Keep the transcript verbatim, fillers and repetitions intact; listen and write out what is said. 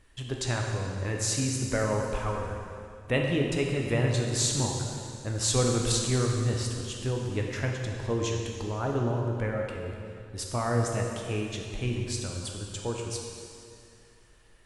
the tap room and had seized the barrel of powder. Then he had taken advantage of the smoke and the sort of obscure mist which filled the entrenched enclosure to glide along the barricade as far as that cage of paving stones where the torch was